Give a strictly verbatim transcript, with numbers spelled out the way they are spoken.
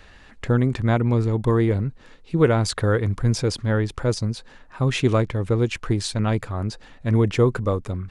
Turning to Mademoiselle Bourrienne, he would ask her, in Princess Mary's presence, how she liked our village priests and icons, and would joke about them.